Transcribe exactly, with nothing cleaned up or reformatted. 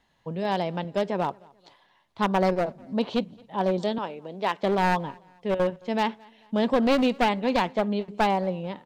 โอ้ด้วยอะไรมันก็จะแบบทำอะไรแบบไม่คิดอะไรซะหน่อยเหมือนอยากจะลองอ่ะเธอใช่ไหมเหมือนคนไม่มีแฟนก็อยากจะมีแฟนอะไรอย่างเงี้ย